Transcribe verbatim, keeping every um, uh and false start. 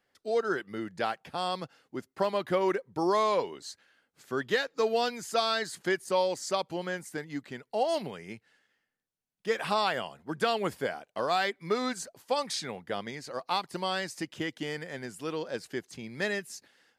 Order at mood dot com with promo code BROS. Forget the one-size-fits-all supplements that you can only get high on. We're done with that, all right? Mood's functional gummies are optimized to kick in in as little as fifteen minutes.